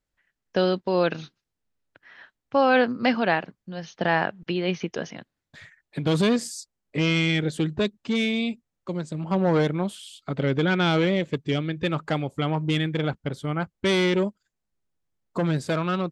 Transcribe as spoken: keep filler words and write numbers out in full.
todo por, por mejorar nuestra vida y situación. Entonces, eh, resulta que comenzamos a movernos a través de la nave, efectivamente nos camuflamos bien entre las personas, pero comenzaron a